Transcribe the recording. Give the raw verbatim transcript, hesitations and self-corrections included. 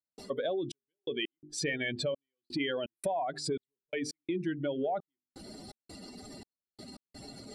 of eligibility, San Antonio's De'Aaron Fox is replacing injured Milwaukee